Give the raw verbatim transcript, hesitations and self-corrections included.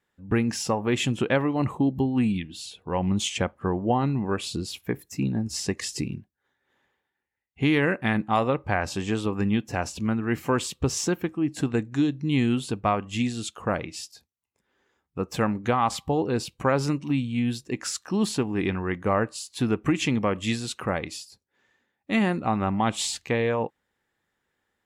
brings salvation to everyone who believes. Romans chapter one, verses fifteen and sixteen. Here and other passages of the New Testament refer specifically to the good news about Jesus Christ. The term gospel is presently used exclusively in regards to the preaching about Jesus Christ, and on a much scale